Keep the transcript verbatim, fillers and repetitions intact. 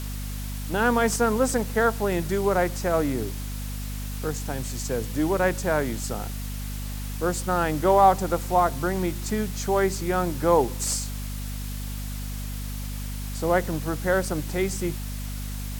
Now, my son, listen carefully and do what I tell you. First time she says, do what I tell you, son. Verse nine, go out to the flock, bring me two choice young goats, so I can prepare some tasty